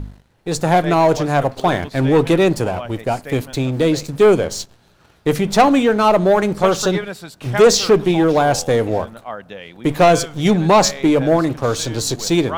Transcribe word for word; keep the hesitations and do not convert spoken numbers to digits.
is to have knowledge and have a plan. And we'll get into that. We've got fifteen days to do this. If you tell me you're not a morning person, this should be your last day of work. Because you must be a morning person to succeed in